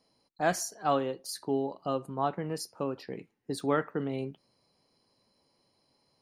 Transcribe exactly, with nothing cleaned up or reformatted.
S. Eliot School of Modernist poetry, his work remained.